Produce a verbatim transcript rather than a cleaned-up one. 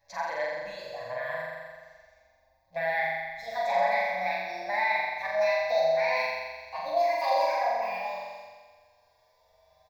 ชัดเลยนะคุณพี่อย่างนะนะพี่เข้าใจว่านาทำงานดีมากทำงานเก่งมากแต่พี่ไม่เข้าใจเรื่องอารมณ์นาเลย